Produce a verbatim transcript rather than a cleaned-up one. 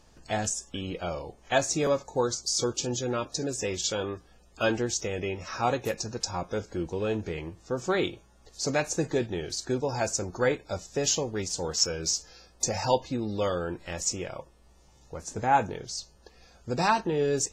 S E O. S E O, of course, search engine optimization, understanding how to get to the top of Google and Bing for free. So that's the good news. Google has some great official resources to help you learn S E O. What's the bad news? The bad news